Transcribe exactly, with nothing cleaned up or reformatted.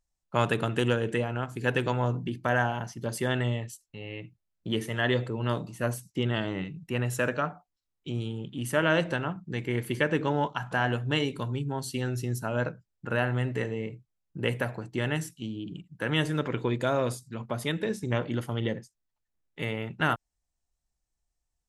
Cuando te conté lo de TEA, ¿no? Fíjate cómo dispara situaciones eh, y escenarios que uno quizás tiene, tiene cerca. Y, y se habla de esto, ¿no? De que fíjate cómo hasta los médicos mismos siguen sin saber realmente de, de estas cuestiones y terminan siendo perjudicados los pacientes y, la- y los familiares. Eh, nada.